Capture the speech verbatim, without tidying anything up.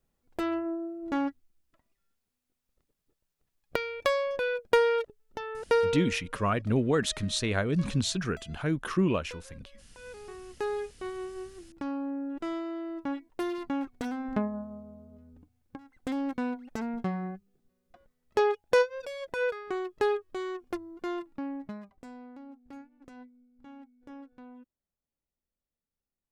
Do, she cried. No words can say how inconsiderate and how cruel I shall think you.